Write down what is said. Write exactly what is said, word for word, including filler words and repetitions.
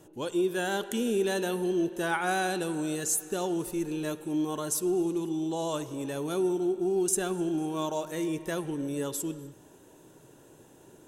وإذا قيل لهم تعالوا يستغفر لكم رسول الله لووا رؤوسهم ورأيتهم يصدون